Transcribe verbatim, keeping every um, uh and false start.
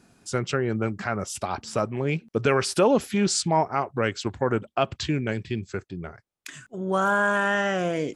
century and then kind of stopped suddenly. But there were still a few small outbreaks reported up to nineteen fifty-nine. What?